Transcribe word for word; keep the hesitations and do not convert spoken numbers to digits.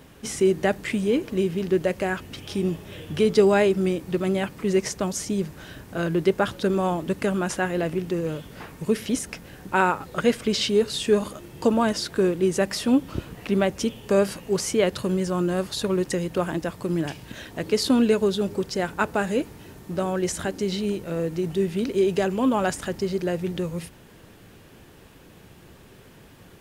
C'est d'appuyer les villes de Dakar, Pikine, Guédiawaye, mais de manière plus extensive, euh, le département de Keur Massar et la ville de Rufisque, à réfléchir sur comment est-ce que les actions climatiques peuvent aussi être mises en œuvre sur le territoire intercommunal. La question de l'érosion côtière apparaît dans les stratégies euh, des deux villes et également dans la stratégie de la ville de Rufisque.